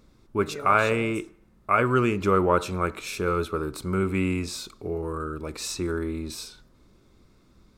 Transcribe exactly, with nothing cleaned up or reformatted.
which I I really enjoy watching like shows, whether it's movies or like series.